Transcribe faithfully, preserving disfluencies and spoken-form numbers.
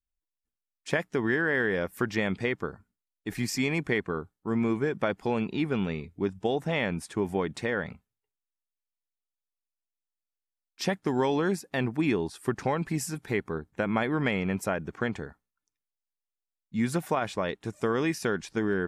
Check the rear area for jammed paper. If you see any paper, remove it by pulling evenly with both hands to avoid tearing. Check the rollers and wheels for torn pieces of paper that might remain inside the printer. Use a flashlight to thoroughly search the rear